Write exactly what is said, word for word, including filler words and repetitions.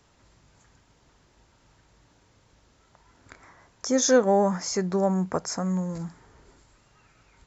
тяжело седому пацану